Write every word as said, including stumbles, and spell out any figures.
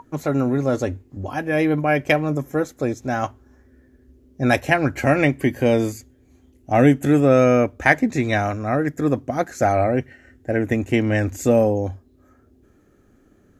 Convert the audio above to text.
I'm starting to realize, like, why did I even buy a cabinet in the first place now? And I can't return it because I already threw the packaging out, and I already threw the box out, I already, that everything came in, so